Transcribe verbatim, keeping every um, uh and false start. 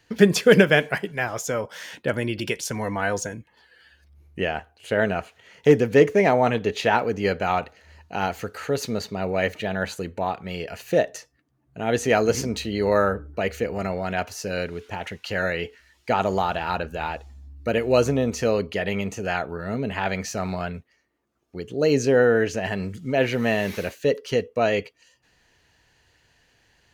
been to an event right now. So definitely need to get some more miles in. Yeah, fair enough. Hey, the big thing I wanted to chat with you about, uh, for Christmas, my wife generously bought me a Fit. And obviously I listened to your Bike Fit one oh one episode with Patrick Carey, got a lot out of that. But it wasn't until getting into that room and having someone with lasers and measurement and a Fit Kit bike